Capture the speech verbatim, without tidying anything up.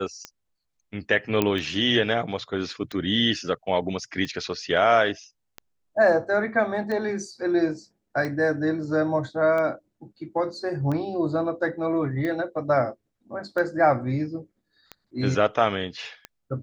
em tecnologia, né? Umas coisas futuristas, com algumas críticas sociais. É, teoricamente, eles, eles, a ideia deles é mostrar o que pode ser ruim usando a tecnologia, né? Para dar uma espécie de aviso. E Exatamente.